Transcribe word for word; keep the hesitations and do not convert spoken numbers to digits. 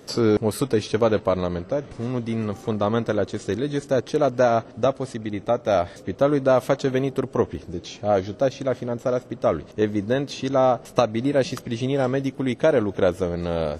o sută și ceva de parlamentari. Unul din fundamentele acestei legi este acela de a da posibilitatea spitalului de a face venituri proprii. Deci a ajuta și la finanțarea spitalului. Evident și la stabilirea și sprijinirea medicului care lucrează în